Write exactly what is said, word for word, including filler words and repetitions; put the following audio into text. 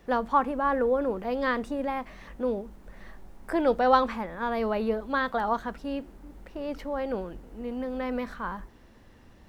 แล้วพอที่บ้านรู้ว่าหนูได้งานที่แรกหนูคือหนูไปวางแผนอะไรไว้เยอะมากแล้วอะค่ะพี่พี่ช่วยหนูนิดนึงได้ไหมคะ